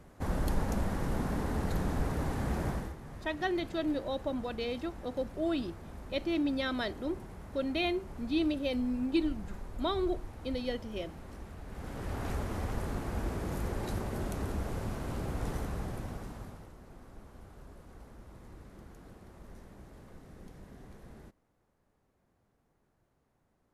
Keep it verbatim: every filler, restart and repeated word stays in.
caggal nde codmi o pom boɗejo oko ɓuuyi ete mi ñaman ɗum ko nden jimi hen gilju mawgu ina yalti hen